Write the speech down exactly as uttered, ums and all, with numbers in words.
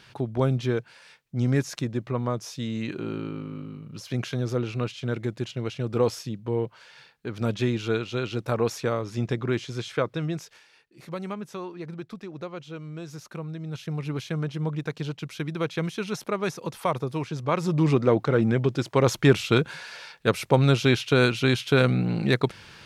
ku błędzie niemieckiej dyplomacji yy, zwiększenia zależności energetycznej właśnie od Rosji, bo w nadziei, że, że, że ta Rosja zintegruje się ze światem, więc chyba nie mamy co jak gdyby tutaj udawać, że my ze skromnymi naszymi możliwościami będziemy mogli takie rzeczy przewidywać. Ja myślę, że sprawa jest otwarta. To już jest bardzo dużo dla Ukrainy, bo to jest po raz pierwszy. Ja przypomnę, że jeszcze, że jeszcze jako